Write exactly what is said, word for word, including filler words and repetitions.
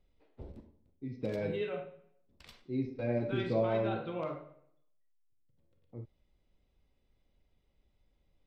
He's dead. I hear him. He's dead. No, he's, he's behind that door.